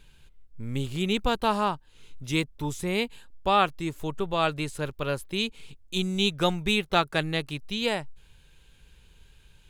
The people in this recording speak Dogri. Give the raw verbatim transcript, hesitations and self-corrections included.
मिगी नेईं पता हा जे तुसें भारती फुटबाल दी सरपरस्ती इन्नी गंभीरता कन्नै कीती ऐ।